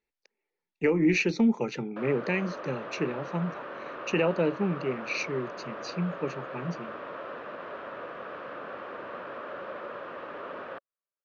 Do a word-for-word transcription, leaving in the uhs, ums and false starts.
由于是综合症，没有单一的治疗方法，治疗的重点是减轻或是缓解